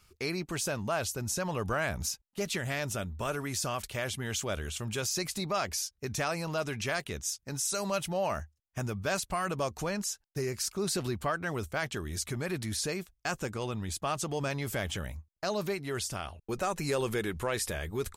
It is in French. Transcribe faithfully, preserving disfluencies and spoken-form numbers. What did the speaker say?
eighty percent less than similar brands. Get your hands on buttery soft cashmere sweaters from just sixty bucks, Italian leather jackets, and so much more. And the best part about Quince, they exclusively partner with factories committed to safe, ethical, and responsible manufacturing. Elevate your style without the elevated price tag with